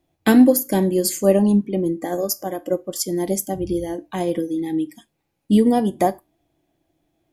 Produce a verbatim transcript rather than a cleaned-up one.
Ambos cambios fueron implementados para proporcionar estabilidad aerodinámica y un hábitat